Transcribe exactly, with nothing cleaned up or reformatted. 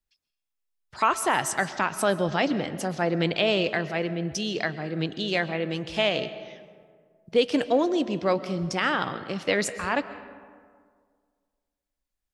process our fat-soluble vitamins, our vitamin A, our vitamin D, our vitamin E, our vitamin K. They can only be broken down if there's adequate